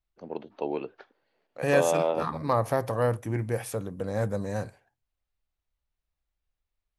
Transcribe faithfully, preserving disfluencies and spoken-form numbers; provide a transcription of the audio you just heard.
برضه اتطورت. ف هي سنة عامة فيها تغير كبير بيحصل للبني آدم يعني.